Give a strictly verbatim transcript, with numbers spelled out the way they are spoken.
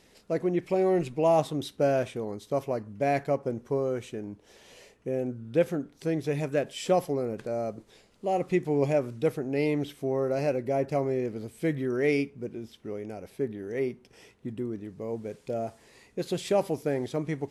Like when you play Orange Blossom Special and stuff like Back Up and Push and and different things that have that shuffle in it. Uh, a lot of people will have different names for it. I had a guy tell me it was a figure eight, but it's really not a figure eight you do with your bow. But uh, it's a shuffle thing. Some people